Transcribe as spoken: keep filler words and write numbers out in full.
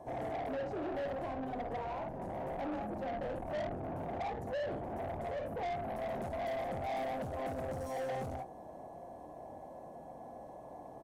Make sure you leave a comment on the blog, a message on Facebook, and tweet. Take care.